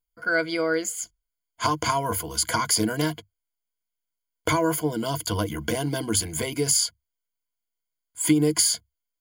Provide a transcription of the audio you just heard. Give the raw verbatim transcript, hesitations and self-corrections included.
of yours. How powerful is Cox Internet? Powerful enough to let your band members in Vegas, Phoenix,